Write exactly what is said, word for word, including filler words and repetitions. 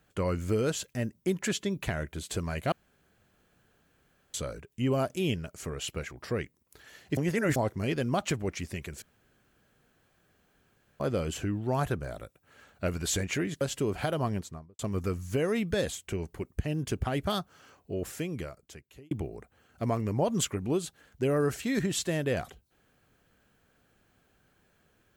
diverse and interesting characters to make up. So you are in for a special treat. If you think like me, then much of what you think and by those who write about it. Over the centuries, best to have had among its numbers some of the very best to have put pen to paper or finger to keyboard. Among the modern scribblers, there are a few who stand out.